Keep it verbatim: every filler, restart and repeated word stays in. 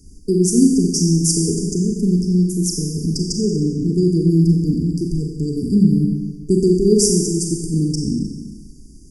It was left up to Monster to dive from the council's well and to tell them, although the land had been occupied by the enemy, that their brave soldiers would come in time.